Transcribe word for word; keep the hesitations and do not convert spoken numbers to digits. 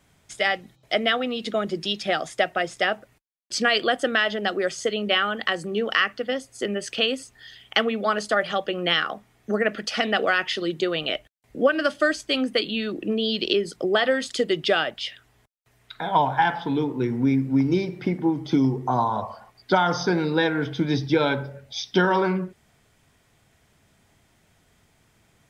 Instead, and now we need to go into detail step by step. Tonight, let's imagine that we are sitting down as new activists in this case, and we want to start helping now. We're going to pretend that we're actually doing it. One of the first things that you need is letters to the judge. Oh, absolutely. We we need people to uh, start sending letters to this judge, Sterling